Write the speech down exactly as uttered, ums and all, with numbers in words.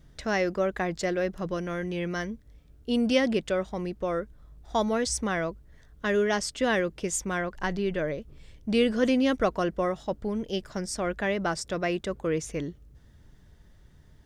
তথ্য আয়োগৰ কাৰ্যালয় ভৱনৰ নিৰ্মাণ, ইণ্ডিয়া গেটৰ সমীপৰ সমৰ স্মাৰক আৰু ৰাষ্ট্ৰীয় আৰক্ষী স্মাৰক আদিৰ দৰে দীৰ্ঘদিনীয়া প্ৰকল্পৰ সপোন এইখন চৰকাৰে বাস্তৱায়িত কৰিছিল।